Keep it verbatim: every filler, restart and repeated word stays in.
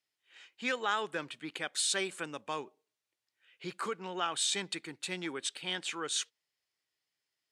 He allowed them to be kept safe in the boat. He couldn't allow sin to continue its cancerous